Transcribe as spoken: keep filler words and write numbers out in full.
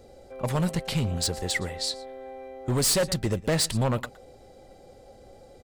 of one of the kings of this race, who was said to be the best monarch